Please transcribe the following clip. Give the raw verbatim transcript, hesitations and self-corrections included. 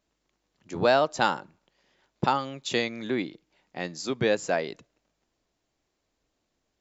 Joel Tan, Pan Cheng Lui and Zubir Said.